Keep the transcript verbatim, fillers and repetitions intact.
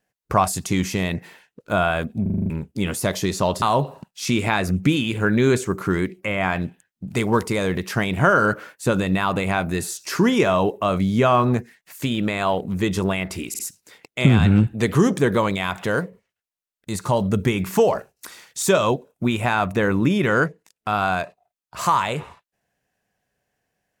prostitution, uh, you know, sexually assaulted. Now she has B, her newest recruit, and they work together to train her. So then now they have this trio of young female vigilantes. And mm-hmm. the group they're going after is called the Big Four. So we have their leader, uh, Hai.